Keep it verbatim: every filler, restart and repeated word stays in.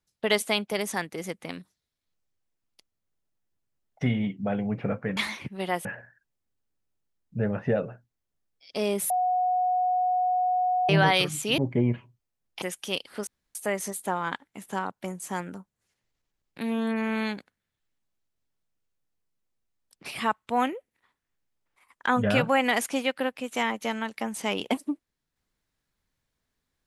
pero está interesante ese tema. Sí, vale mucho la pena. Verás, Demasiado. es, iba a Bueno, creo que decir, tengo que ir. es que justo eso estaba, estaba pensando. Mm, Japón, aunque ¿Ya? bueno, es que yo creo que ya, ya no alcancé a ir.